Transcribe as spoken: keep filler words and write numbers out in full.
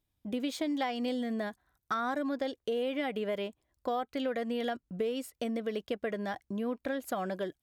division ലൈനിൽ നിന്ന് ആറ് മുതൽ ഏഴ് അടി വരെ കോർട്ടിലുടനീളം ബേസ് എന്ന് വിളിക്കപ്പെടുന്ന ന്യൂട്രൽ സോണുകൾ